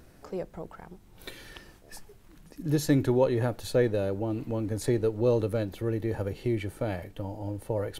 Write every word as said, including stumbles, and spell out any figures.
clear program. Listening to what you have to say there, one, one can see that world events really do have a huge effect on, on forex